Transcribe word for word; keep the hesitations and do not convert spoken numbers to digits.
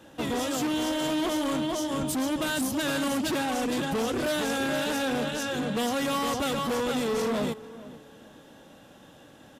باشون تو بس منو کردی بره نایابم کنی